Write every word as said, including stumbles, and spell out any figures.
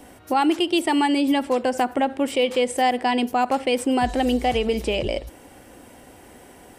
వామికకి సంబంధించిన ఫొటోస్ అప్పుడప్పుడు షేర్ చేస్తారు, కానీ పాప ఫేస్ని మాత్రం ఇంకా రివీల్ చేయలేరు.